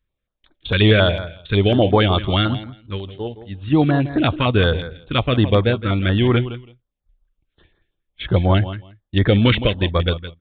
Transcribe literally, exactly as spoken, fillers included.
J'allais euh, voir mon boy Antoine l'autre jour, puis il dit « Yo man, tu sais l'affaire de, tu sais l'affaire des bobettes dans le maillot, là? » Je suis comme « Ouais. » Il est comme « Moi, je porte des bobettes. »